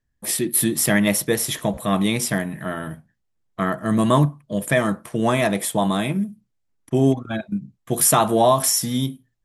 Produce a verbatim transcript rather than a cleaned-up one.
C'est tu- c'est un espèce, si je comprends bien, c'est un, un, un, un moment où on fait un point avec soi-même pour, euh, pour savoir si